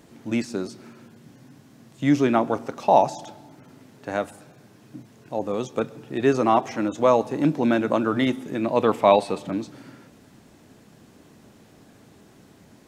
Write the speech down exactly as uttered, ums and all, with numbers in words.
leases. It's usually not worth the cost to have all those, but it is an option as well to implement it underneath in other file systems.